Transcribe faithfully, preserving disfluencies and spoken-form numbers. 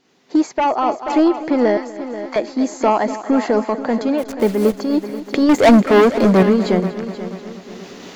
He spelled out three pillars that he saw as crucial for continued stability, peace and growth in the region.